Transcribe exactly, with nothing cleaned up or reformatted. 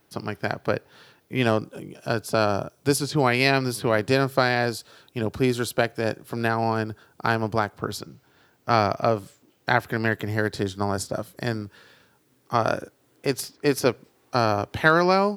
something like that. But, you know, it's uh, this is who I am. This is who I identify as. You know, please respect that from now on, I'm a black person uh, of African-American heritage and all that stuff. And uh, it's it's a uh, parallel